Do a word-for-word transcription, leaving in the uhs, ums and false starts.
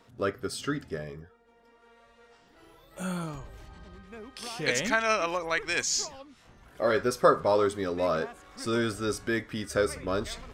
Like the Street Gang. Oh. Okay. It's kind of a lot like this. Alright, this part bothers me a lot. So there's this Big Pete's House of Munch,